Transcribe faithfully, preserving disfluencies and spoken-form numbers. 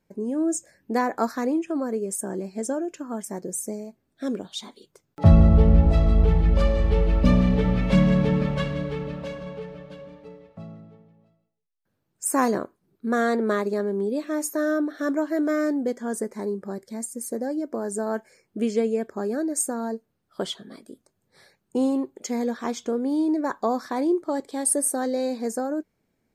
نیوز در آخرین شماره سال هزار و چهارصد و سه همراه شوید. سلام، من مریم میری هستم. همراه من به تازه ترین پادکست صدای بازار ویژه پایان سال خوش آمدید. این چهل و هشتمین و آخرین پادکست سال هزار و